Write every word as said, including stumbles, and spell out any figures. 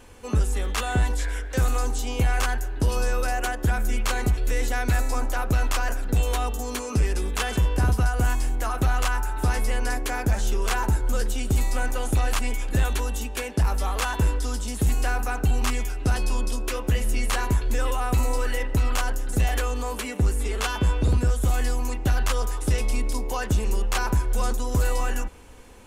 O meu semblante, eu não tinha nada, ou eu era traficante. Veja minha conta bancária com algum número grande. Tava lá, tava lá, fazendo a caga chorar. Noite de plantão sozinho, lembro de quem tava lá. Tu disse tava comigo, pra tudo que eu precisar. Meu amor, olhei pro lado, sério eu não vi você lá. Nos meus olhos muita dor, sei que tu pode notar. Quando eu olho